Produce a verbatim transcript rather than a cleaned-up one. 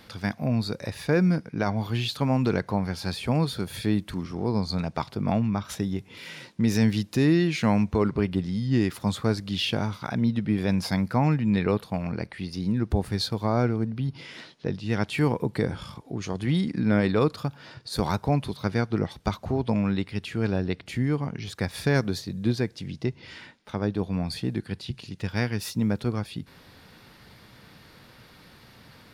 quatre-vingt-onze F M, l'enregistrement de la conversation se fait toujours dans un appartement marseillais. Mes invités, Jean-Paul Brighelli et Françoise Guichard, amis depuis vingt-cinq ans, l'une et l'autre ont la cuisine, le professorat, le rugby, la littérature au cœur. Aujourd'hui, l'un et l'autre se racontent au travers de leur parcours dans l'écriture et la lecture, jusqu'à faire de ces deux activités travail de romancier, de critique littéraire et cinématographique.